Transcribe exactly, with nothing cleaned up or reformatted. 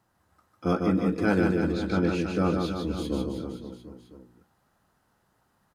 uh, in Italian and Spanish dance also.